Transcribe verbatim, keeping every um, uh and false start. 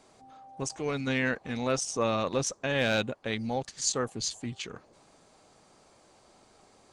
let's go in there and let's uh, let's add a multi-surface feature.